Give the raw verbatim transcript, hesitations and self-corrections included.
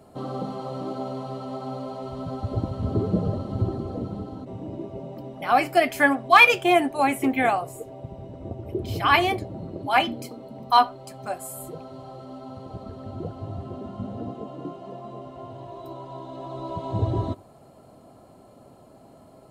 Now he's going to turn white again, boys and girls. A giant white octopus.